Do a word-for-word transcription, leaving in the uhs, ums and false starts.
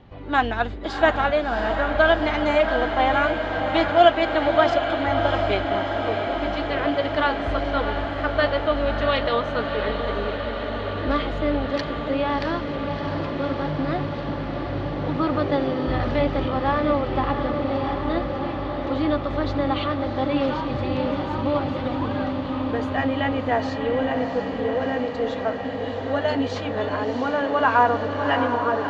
ما نعرف ايش فات علينا ولا ضربنا عندنا هيك الطيران بيت ورا بيتنا مباشر قبل ما ينضرب بيتنا. بيجي كان عندنا كرات الصفصفة حطيتها فوق الجوايدة وصلت عند ما حسن جت الطيارة ضربتنا وضربت البيت اللي ورانا وارتعبنا كلياتنا وجينا طفشنا لحالنا البرية يجي اسبوع بس أنا لاني داشية ولا أني تركية ولا أني تشحر ولا أني شيء بهالعالم ولا ولا عارضت ولا أني معارضة.